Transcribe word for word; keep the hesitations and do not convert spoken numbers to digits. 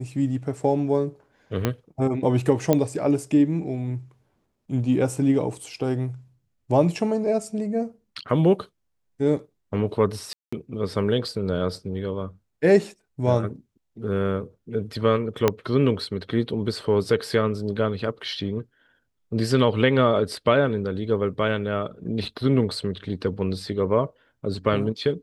nicht, wie die performen wollen. Mhm. Ähm, aber ich glaube schon, dass sie alles geben, um in die erste Liga aufzusteigen. Waren die schon mal in der ersten Liga? Hamburg? Ja. Hamburg war das Team, was am längsten in der ersten Liga war. Echt? Ja, Wann? äh, die waren, glaube Gründungsmitglied und bis vor sechs Jahren sind die gar nicht abgestiegen. Und die sind auch länger als Bayern in der Liga, weil Bayern ja nicht Gründungsmitglied der Bundesliga war, also Bayern Ja. München.